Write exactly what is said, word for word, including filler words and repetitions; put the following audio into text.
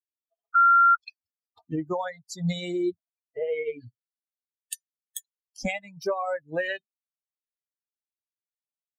You're going to need a canning jar lid.